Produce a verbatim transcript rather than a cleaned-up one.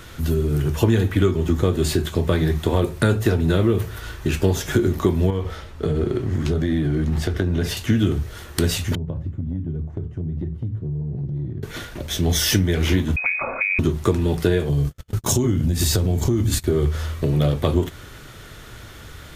de, le premier épilogue en tout cas de cette campagne électorale interminable. Et je pense que, comme moi, euh, vous avez une certaine lassitude, lassitude en particulier de la couverture médiatique. On, on est absolument submergé de, de commentaires creux, nécessairement creux, puisqu'on n'a pas d'autre